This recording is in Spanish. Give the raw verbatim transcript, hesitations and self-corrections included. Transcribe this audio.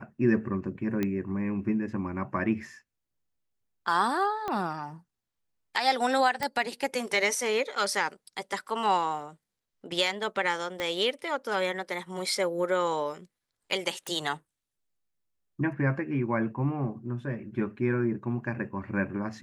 y de pronto quiero irme un fin de semana a París. Ah, ¿hay algún lugar de París que te interese ir? O sea, ¿estás como viendo para dónde irte o todavía no tenés muy seguro el destino? No, fíjate que igual como, no sé, yo quiero ir como que a recorrer la